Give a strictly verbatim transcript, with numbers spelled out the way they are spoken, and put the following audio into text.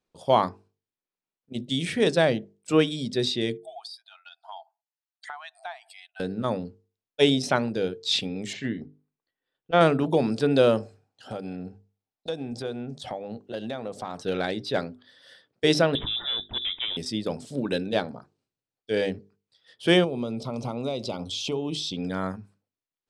话，你的确在追忆这些过世的人哦，它会带给人那种悲伤的情绪。那如果我们真的很认真从能量的法则来讲，悲伤的也是一种负能量嘛，对。所以我们常常在讲修行啊，